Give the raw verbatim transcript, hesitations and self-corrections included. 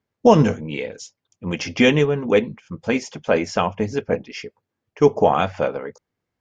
Wandering years, in which Journeyman went from place to place after his apprenticeship to acquire further experience.